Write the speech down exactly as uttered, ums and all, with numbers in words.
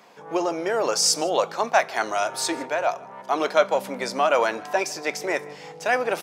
Will a mirrorless, smaller, compact camera suit you better? I'm Luke Hopewell from Gizmodo, and thanks to Dick Smith, today we're going to